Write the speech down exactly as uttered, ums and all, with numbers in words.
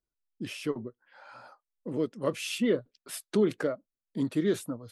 Еще бы. Вот вообще столько интересного,